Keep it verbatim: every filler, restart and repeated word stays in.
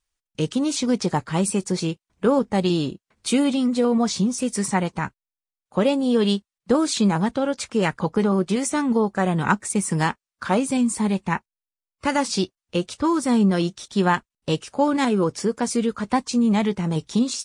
駅西口が開設し、ロータリー、駐輪場も新設された。これにより、同市長瀞地区や国道じゅうさん号からのアクセスが改善された。ただし、駅東西の行き来は、駅構内を通過する形になるため禁止